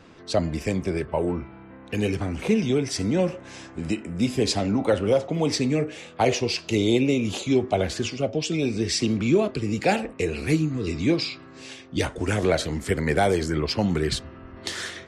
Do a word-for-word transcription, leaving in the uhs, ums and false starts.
San Vicente de Paúl. En el Evangelio el Señor, dice San Lucas, ¿verdad?, cómo el Señor a esos que Él eligió para ser sus apóstoles les envió a predicar el reino de Dios y a curar las enfermedades de los hombres.